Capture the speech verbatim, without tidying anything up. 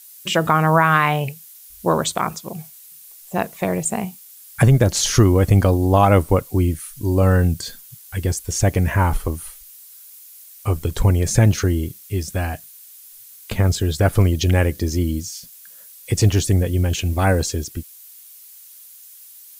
or gone awry, we're responsible. Is that fair to say? I think that's true. I think a lot of what we've learned, I guess the second half of of the twentieth century, is that cancer is definitely a genetic disease. It's interesting that you mentioned viruses.